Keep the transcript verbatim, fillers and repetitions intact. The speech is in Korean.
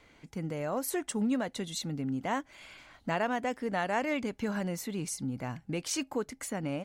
텐데요. 술 종류 맞춰주시면 됩니다. 나라마다 그 나라를 대표하는 술이 있습니다. 멕시코 특산의